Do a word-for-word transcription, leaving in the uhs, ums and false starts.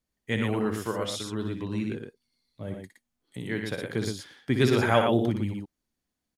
in order for us to really believe it. Like, you're te- because because of how open you